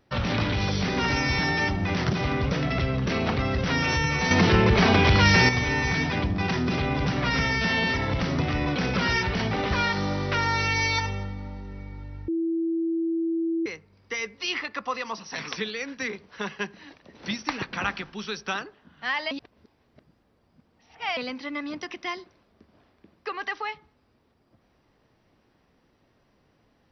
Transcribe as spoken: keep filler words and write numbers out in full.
Te dije que podíamos hacerlo. ¡Excelente! ¿Viste la cara que puso Stan? Ale... ¿El entrenamiento qué tal? ¿Cómo te fue?